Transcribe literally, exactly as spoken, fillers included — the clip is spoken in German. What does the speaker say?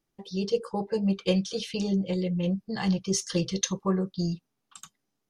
Jede Gruppe mit endlich vielen Elementen eine diskrete Topologie.